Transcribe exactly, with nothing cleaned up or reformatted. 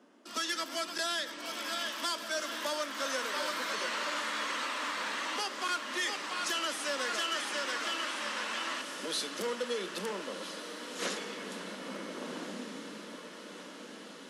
చేయకపోతే నా పేరు పవన్ కళ్యాణ్. మా పార్టీ జనసేన. జనసేన నువ్వు సిద్ధం ఉంటే మేము యుద్ధం ఉంటాం.